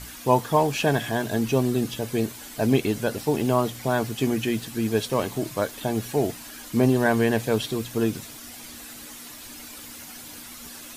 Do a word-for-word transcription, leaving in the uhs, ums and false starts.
While Kyle Shanahan and John Lynch have been admitted that the forty-niners plan for Jimmy G to be their starting quarterback came before, many around the N F L still to believe the